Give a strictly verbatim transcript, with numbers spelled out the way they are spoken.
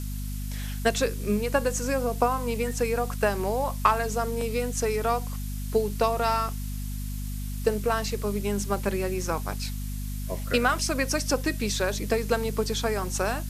Znaczy, mnie ta decyzja złapała mniej więcej rok temu, ale za mniej więcej rok, półtora ten plan się powinien zmaterializować. Okay. I mam w sobie coś, co ty piszesz i to jest dla mnie pocieszające,